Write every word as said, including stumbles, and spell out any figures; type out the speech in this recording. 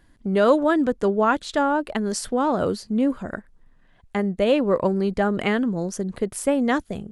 No one but the watchdog and the swallows knew her, and they were only dumb animals and could say nothing.